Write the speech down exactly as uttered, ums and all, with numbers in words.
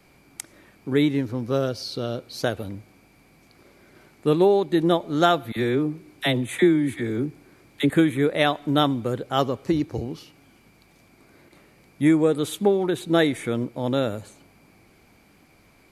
Reading from verse uh, seven. The Lord did not love you and choose you because you outnumbered other peoples. You were the smallest nation on earth.